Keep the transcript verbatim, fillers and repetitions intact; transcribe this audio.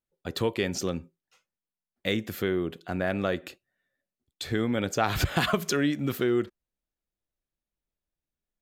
I took insulin, ate the food, and then like two minutes after, after eating the food,